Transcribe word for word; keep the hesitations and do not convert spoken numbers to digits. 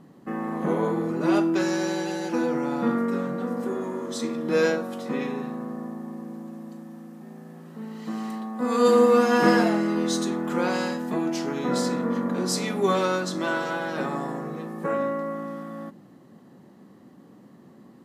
Oh, la better off than the fools he left here. Oh, I used to cry for Tracy, cause he was my